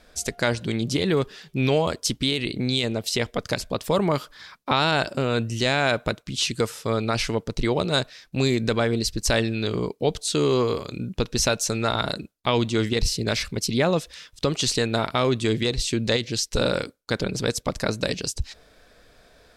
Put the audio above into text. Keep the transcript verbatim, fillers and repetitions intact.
каждую неделю, но теперь не на всех подкаст-платформах, а для подписчиков нашего Патреона мы добавили специальную опцию подписаться на аудиоверсии наших материалов, в том числе на аудиоверсию дайджеста, которая называется «Подкаст Дайджест».